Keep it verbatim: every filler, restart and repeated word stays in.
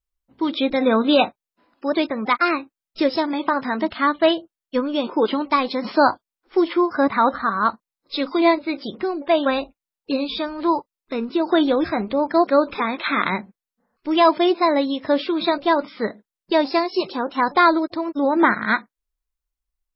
不值得留恋。不对等的爱就像没放糖的咖啡，永远苦中带着涩，付出和讨好只会让自己更卑微。人生路本就会有很多沟沟坎坎，不要飞在了一棵树上吊死，要相信条条大路通罗马。